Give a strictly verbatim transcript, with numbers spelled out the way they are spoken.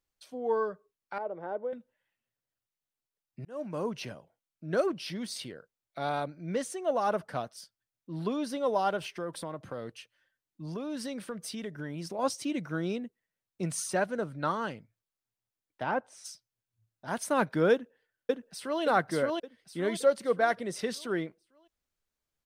for Adam Hadwin, no mojo, no juice here. Um, missing a lot of cuts, losing a lot of strokes on approach, losing from tee to green. He's lost tee to green in seven of nine. That's that's not good. It's really not good. It's really, it's you know, really, you start to go back in his history.